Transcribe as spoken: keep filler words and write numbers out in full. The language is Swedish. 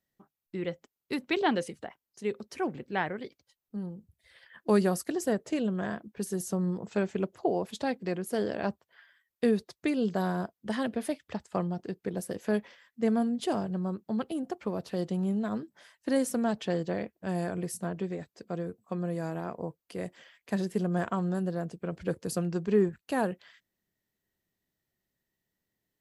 ur ett utbildande syfte. Så det är otroligt lärorikt. Mm. Och jag skulle säga till och med, precis som för att fylla på och förstärka det du säger, att utbilda, det här är en perfekt plattform att utbilda sig. För det man gör när man, om man inte provar trading innan, för dig som är trader eh, och lyssnar, du vet vad du kommer att göra och eh, kanske till och med använder den typen av produkter som du brukar